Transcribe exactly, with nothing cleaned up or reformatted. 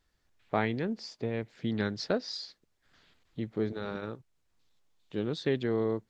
Finance, de finanzas. Y pues nada, yo no sé, yo